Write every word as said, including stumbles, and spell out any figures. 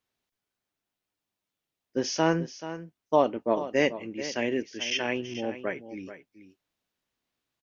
The sun thought about that and decided to shine more brightly.